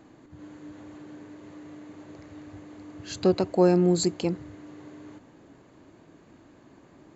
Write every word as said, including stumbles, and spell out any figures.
что такое музыки